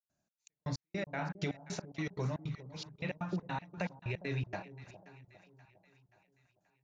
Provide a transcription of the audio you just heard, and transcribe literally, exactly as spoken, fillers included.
Considera que un desarrollo económico genera una alta calidad de vida.